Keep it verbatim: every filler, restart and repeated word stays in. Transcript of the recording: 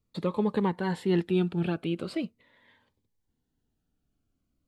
Nosotros como que matar así el tiempo un ratito, sí.